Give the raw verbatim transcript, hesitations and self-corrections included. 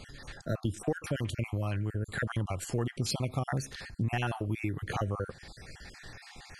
Uh, before twenty twenty-one, we were recovering about forty percent of cars. Now we recover